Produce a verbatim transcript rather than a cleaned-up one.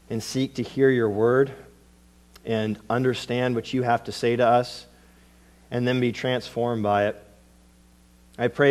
and seek to hear your word and understand what you have to say to us and then be transformed by it. I pray